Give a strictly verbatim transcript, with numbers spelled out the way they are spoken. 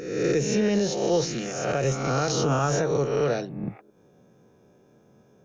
especímenes fósiles para estimar su masa corporal.